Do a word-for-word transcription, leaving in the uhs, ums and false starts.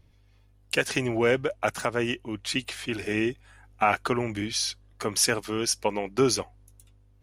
Katherine Webb a travaillé au Chick-fil-A à Columbus comme serveuse pendant deux ans.